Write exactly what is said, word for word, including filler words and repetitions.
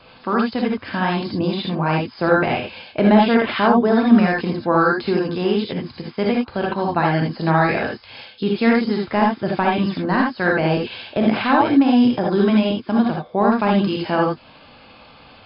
first of its kind nationwide survey. It measured how willing Americans were to engage in specific political violence scenarios. He's here to discuss the findings from that survey and how it may illuminate some of the horrifying details